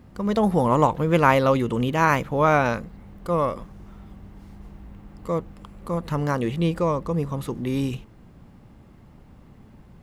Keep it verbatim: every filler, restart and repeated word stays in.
ก็ไม่ต้องห่วงเราหรอกไม่เป็นไรเราอยู่ตรงนี้ได้เพราะว่าก็ก็ก็ทำงานอยู่ที่นี่ก็ก็มีความสุขดี